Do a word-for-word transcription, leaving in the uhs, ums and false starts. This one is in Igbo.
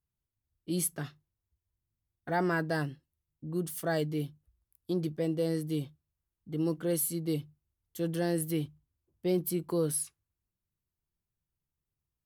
Easter, Ramadan, Good Friday, Independence Day, Democracy Day, Children's Day, Pentecost.